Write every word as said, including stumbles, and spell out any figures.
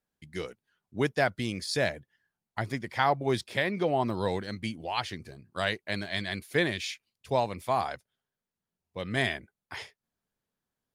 be good. With that being said, I think the Cowboys can go on the road and beat Washington, right? And and and finish twelve and five. But man,